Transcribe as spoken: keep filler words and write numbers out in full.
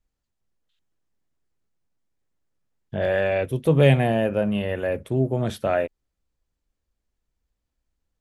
Eh, tutto bene, Daniele, tu come stai?